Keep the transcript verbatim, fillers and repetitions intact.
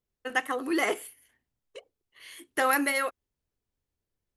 daquela mulher. Então é meio.